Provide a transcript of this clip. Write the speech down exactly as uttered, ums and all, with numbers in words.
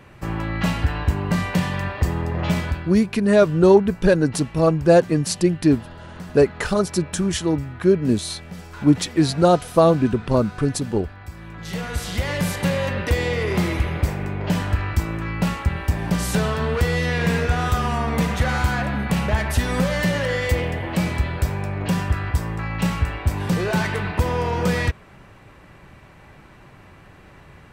We can have no dependence upon that instinctive, that constitutional goodness which is not founded upon principle. Just yesterday, somewhere along the drive back to L A, like a boy.